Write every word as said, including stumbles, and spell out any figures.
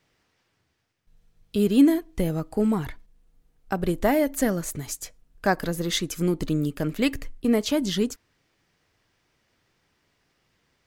Ирина Тева-Кумар. Обретая целостность. Как разрешить внутренний конфликт и начать жить